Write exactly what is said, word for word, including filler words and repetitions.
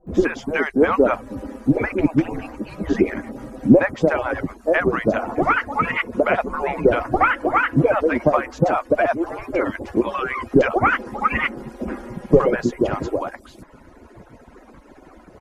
says Nerd Buildup, making cleaning easier. Next time, every time. Bathroom done. Nothing fights top bathroom dirt like done. From S C Johnson Wax.